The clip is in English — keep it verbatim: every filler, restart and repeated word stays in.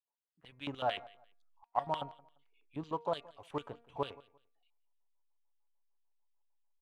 They'd be like, Armand, you look like a freaking twig.